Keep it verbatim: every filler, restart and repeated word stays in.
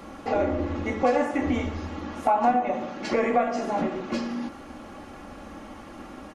ही परिस्थिती सामान्य गरिबांची झाली.